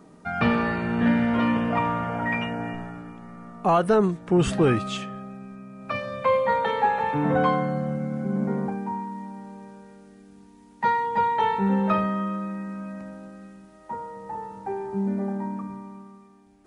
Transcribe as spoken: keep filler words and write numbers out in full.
Адам Пруслович.